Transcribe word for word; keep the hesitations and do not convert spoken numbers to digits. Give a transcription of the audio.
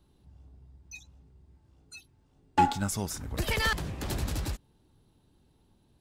できなそうですねこれ。